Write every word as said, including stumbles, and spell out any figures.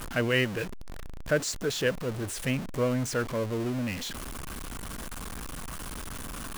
I waved it, touched the ship with its faint glowing circle of illumination.